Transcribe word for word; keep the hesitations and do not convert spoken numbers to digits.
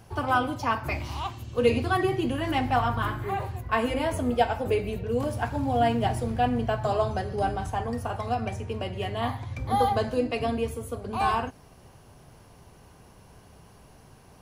terlalu capek. Udah gitu kan dia tidurnya nempel sama aku. Akhirnya semenjak aku baby blues, aku mulai nggak sungkan minta tolong bantuan Mas Hanung atau enggak Mbak Siti, Mbak Diana untuk bantuin pegang dia sebentar.